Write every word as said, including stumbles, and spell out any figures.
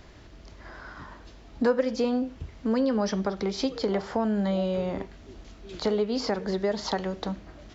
Добрый день, мы не можем подключить телефонный телевизор к Сбер салюту.